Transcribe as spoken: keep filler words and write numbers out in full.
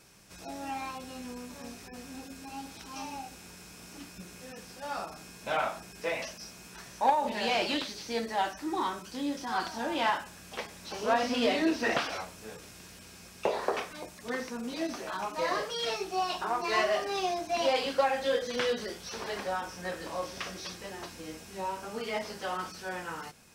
Now, dance. Oh, yeah, you should see him dance. Come on, do your dance. Hurry up. Right here. Music. Where's the music? I'll get it. Music. I'll get it. Music. Yeah, you gotta do it to music. She's been dancing every all since she's been out here. Yeah. And we dance to dance for an eye.